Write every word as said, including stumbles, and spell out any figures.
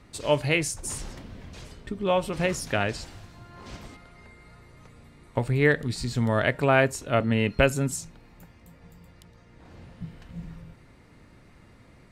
of haste. Two gloves of haste, guys. Over here, we see some more acolytes, I mean peasants.